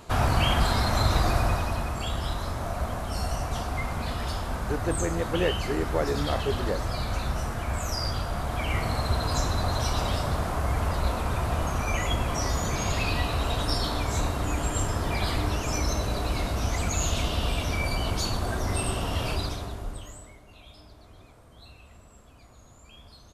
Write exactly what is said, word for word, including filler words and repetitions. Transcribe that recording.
ДТП мне, блядь, заебали нахуй, блядь.